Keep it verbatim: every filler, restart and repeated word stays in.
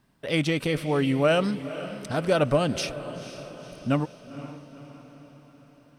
A J K four U M, I've got a bunch. Number